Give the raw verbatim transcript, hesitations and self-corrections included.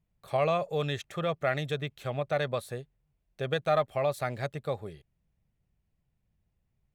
ଖଳ ଓ ନିଷ୍ଠୁର ପ୍ରାଣୀ ଯଦି କ୍ଷମତାରେ ବସେ, ତେବେ ତା'ର ଫଳ ସାଂଘାତିକ ହୁଏ ।